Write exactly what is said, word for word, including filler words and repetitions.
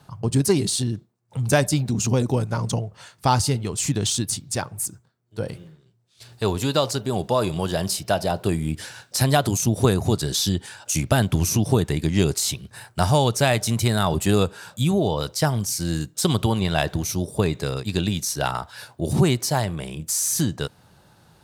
我觉得这也是我们在经营读书会的过程当中发现有趣的事情，这样子。对。欸、我觉得到这边我不知道有没有燃起大家对于参加读书会或者是举办读书会的一个热情。然后在今天啊，我觉得以我这样子这么多年来读书会的一个例子啊，我会在每一次的